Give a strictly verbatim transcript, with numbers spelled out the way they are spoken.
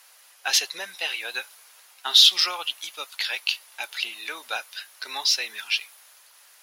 À cette même période, un sous-genre du hip-hop grec, appelé le bap, commence à émerger.